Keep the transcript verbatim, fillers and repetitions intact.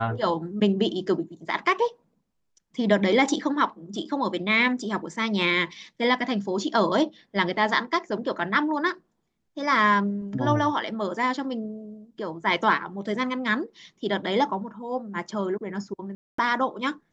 À. Kiểu mình bị kiểu bị giãn cách ấy. Thì đợt đấy là chị không học, chị không ở Việt Nam, chị học ở xa nhà. Thế là cái thành phố chị ở ấy là người ta giãn cách giống kiểu cả năm luôn á. Thế là lâu lâu họ lại mở ra cho mình kiểu giải tỏa một thời gian ngắn ngắn. Thì đợt đấy là có một hôm mà trời lúc đấy nó xuống đến ba độ nhá.